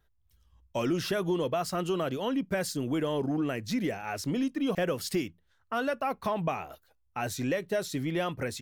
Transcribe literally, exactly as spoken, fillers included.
Olusegun Obasanjo na the only person wey don rule Nigeria as military head of state and later come back as elected civilian president.